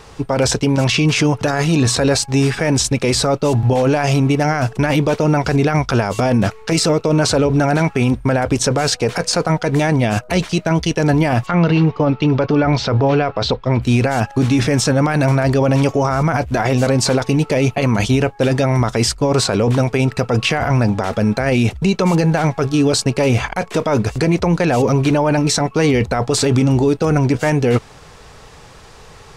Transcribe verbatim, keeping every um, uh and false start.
para sa team ng Shinshu dahil sa last defense ni Kai Sotto, bola hindi na nga naibato ng kanilang kalaban. Kai Sotto na sa loob na nga ng paint malapit sa basket at sa tangkad nga niya ay kitang kita na niya ang ring, konting bato lang sa bola, pasok ang tira. Good defense na naman ang nagawa ng Yokohama at dahil na rin sa laki ni Kai ay mahirap talagang maka-score sa loob ng paint kapag siya ang nagbabantay. Dito maganda ang pag-iwas ni Kai at kapag ganitong galaw ang ginawa ng isang player tapos ay binunggo ito ng defender,